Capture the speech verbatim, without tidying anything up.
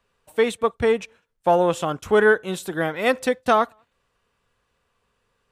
Facebook page. Follow us on Twitter, Instagram, and TikTok.